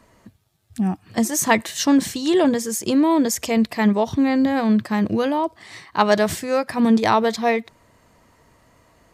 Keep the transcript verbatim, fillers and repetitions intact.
Ja. Es ist halt schon viel und es ist immer und es kennt kein Wochenende und kein Urlaub, aber dafür kann man die Arbeit halt